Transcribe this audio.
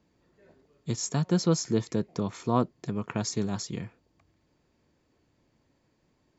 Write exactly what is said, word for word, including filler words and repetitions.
its status was lifted to A flawed democracy last year